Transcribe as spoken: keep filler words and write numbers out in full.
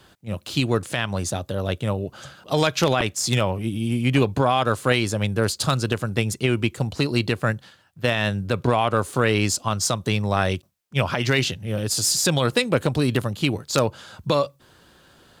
you know, keyword families out there, like, you know, electrolytes, you know, you, you do a broader phrase. I mean, there's tons of different things. It would be completely different than the broader phrase on something like, you know, hydration. You know, it's a similar thing, but completely different keyword. So, but